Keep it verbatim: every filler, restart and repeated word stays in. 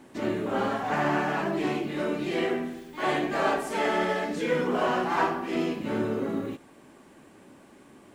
You a happy new year, and God send you a happy new year.